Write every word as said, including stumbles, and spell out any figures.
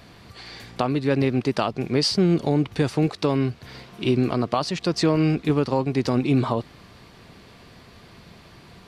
Damit werden eben die Daten gemessen und per Funk dann eben an eine Basisstation übertragen, die dann im Haus